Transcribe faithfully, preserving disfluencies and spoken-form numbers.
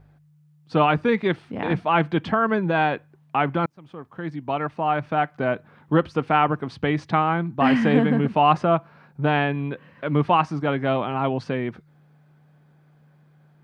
So I think if yeah. if I've determined that I've done some sort of crazy butterfly effect that rips the fabric of space-time by saving Mufasa, then Mufasa's got to go, and I will save